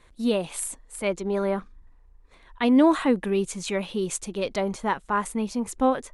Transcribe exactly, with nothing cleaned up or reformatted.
"Yes," said Amelia. "I know how great is your haste to get down to that fascinating spot.